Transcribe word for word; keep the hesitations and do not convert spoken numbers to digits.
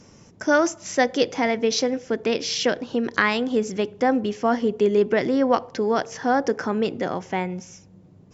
Closed-circuit television footage showed him eyeing his victim before he deliberately walked towards her to commit the offence.